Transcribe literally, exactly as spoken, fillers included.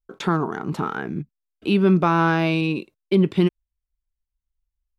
turnaround time. Even by independent